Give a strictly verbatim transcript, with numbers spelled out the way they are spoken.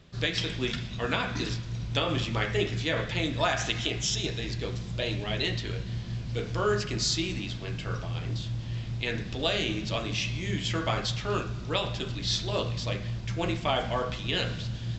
basically are not as dumb as you might think. If you have a pane glass, they can't see it. They just go bang right into it. But birds can see these wind turbines, and the blades on these huge turbines turn relatively slowly. It's like twenty-five R P Ms.